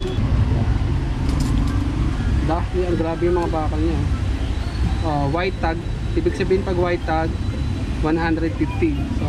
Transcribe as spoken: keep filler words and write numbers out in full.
Dahil grabe yung mga bakal niya. Uh, white tag, ibig sabihin pag white tag one hundred fifty. So